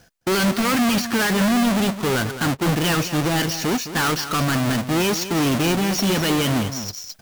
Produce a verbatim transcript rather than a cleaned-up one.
L'entorn és clarament agrícola, amb conreus diversos tals com ametllers, oliveres i avellaners.